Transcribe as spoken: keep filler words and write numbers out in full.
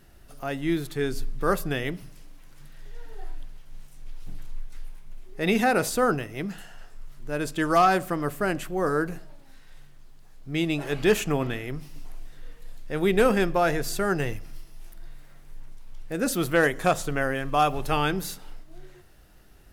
I used his birth name. And he had a surname that is derived from a French word meaning additional name. And we know him by his surname. And this was very customary in Bible times.